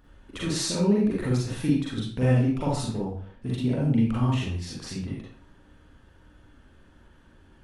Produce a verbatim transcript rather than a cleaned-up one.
It was solely because the feat was barely possible that he only partially succeeded.